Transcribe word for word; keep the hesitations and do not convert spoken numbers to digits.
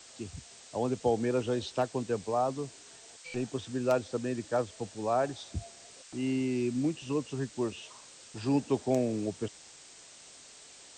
onde Palmeira já está contemplado, tem possibilidades também de casas populares e muitos outros recursos, junto com o pessoal